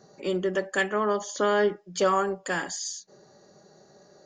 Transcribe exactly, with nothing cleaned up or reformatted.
into the control of Sir John Cass.